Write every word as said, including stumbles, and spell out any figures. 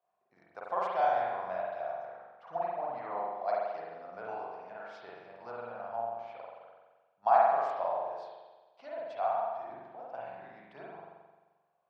The first guy I ever met down there, twenty-one-year-old white kid in the middle of the inner city and living in a homeless shelter. My first thought is, get a job, dude. What the heck are you doing?